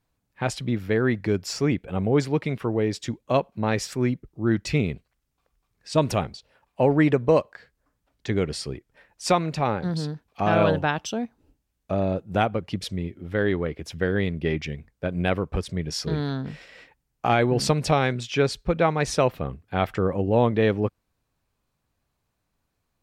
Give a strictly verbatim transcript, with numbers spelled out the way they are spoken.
has to be very good sleep. And I'm always looking for ways to up my sleep routine. Sometimes I'll read a book to go to sleep. Sometimes mm-hmm. I'll... Oh, The Bachelor? Uh, that book keeps me very awake. It's very engaging. That never puts me to sleep. Mm. I will mm. sometimes just put down my cell phone after a long day of looking